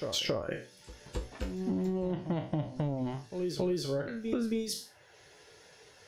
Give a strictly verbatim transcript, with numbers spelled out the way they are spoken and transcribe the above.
Let's try. Please, please work. Please, please.